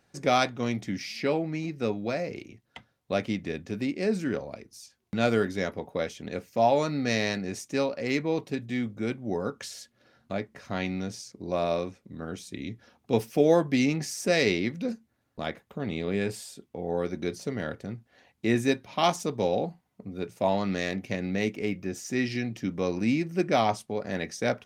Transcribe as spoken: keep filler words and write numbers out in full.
Is God going to show me the way like he did to the Israelites? Another example question. If fallen man is still able to do good works like kindness, love, mercy, before being saved, like Cornelius or the Good Samaritan, is it possible that fallen man can make a decision to believe the gospel and accept